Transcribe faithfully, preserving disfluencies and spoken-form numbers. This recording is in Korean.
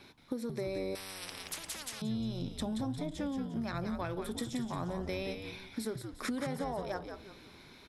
그래서 내 정상 체중이 아닌 거 알고 저체중인 거 아는데 그래서 그래서 약